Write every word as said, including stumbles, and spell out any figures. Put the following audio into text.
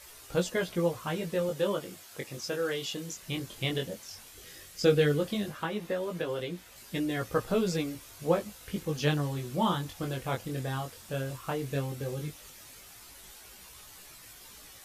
PostgreSQL high availability, the considerations and candidates. So they're looking at high availability, and they're proposing what people generally want when they're talking about the high availability